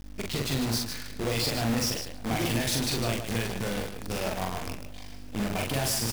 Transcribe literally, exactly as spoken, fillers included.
the kitchen's the way I said I miss it. My connection to like the the, the um you know my guests